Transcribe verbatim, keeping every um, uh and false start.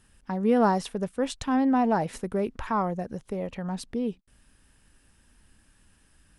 I realized for the first time in my life the great power that the theatre must be.